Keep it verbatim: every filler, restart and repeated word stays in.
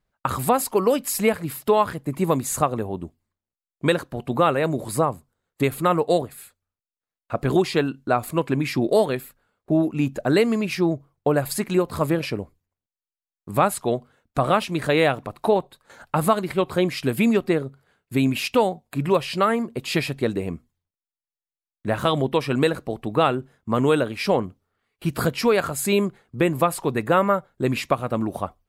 אך וסקו לא הצליח לפתוח את נתיב המסחר להודו. מלך פורטוגל היה מוחזב והפנה לו עורף. הפירוש של להפנות למישהו עורף הוא להתעלם ממישהו או להפסיק להיות חבר שלו. וסקו פרש מחיי ההרפתקות, עבר לחיות חיים שלווים יותר, ועם אשתו גידלו השניים את ששת ילדיהם. לאחר מותו של מלך פורטוגל, מנואל הראשון, התחדשו היחסים בין וסקו דה גאמה למשפחת המלוכה.